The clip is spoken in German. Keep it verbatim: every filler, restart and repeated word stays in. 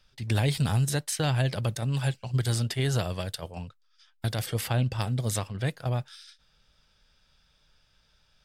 die gleichen Ansätze, halt aber dann halt noch mit der Syntheseerweiterung. Ja, dafür fallen ein paar andere Sachen weg, aber